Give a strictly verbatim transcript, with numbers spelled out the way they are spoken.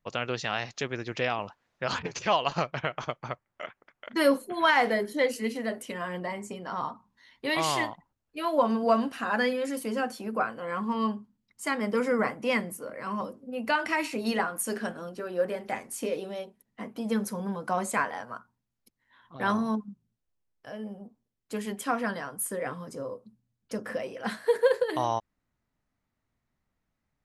我当时都想，哎，这辈子就这样了，然后就跳了。对，户外的确实是的，挺让人担心的哈，因为是，哦因为我们我们爬的，因为是学校体育馆的，然后下面都是软垫子，然后你刚开始一两次可能就有点胆怯，因为哎，毕竟从那么高下来嘛，然哦，后嗯，就是跳上两次，然后就就可以了。哦，